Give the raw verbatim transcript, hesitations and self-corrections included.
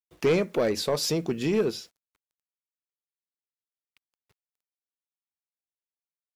tempo aí, só cinco dias?